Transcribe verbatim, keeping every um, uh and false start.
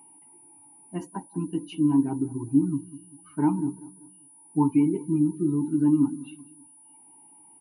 Esta quinta tinha gado bovino, frango, ovelha e muitos outros animais.